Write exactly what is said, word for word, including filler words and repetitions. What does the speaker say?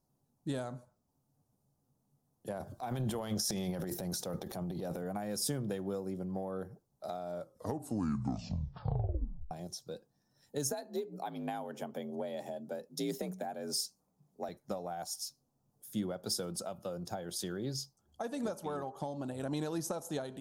Yeah. Yeah, I'm enjoying seeing everything start to come together, and I assume they will even more. Uh, Hopefully it doesn't. Science, but is that, I mean, now we're jumping way ahead, but do you think that is like the last few episodes of the entire series? I think that's where it'll culminate. I mean, at least that's the idea.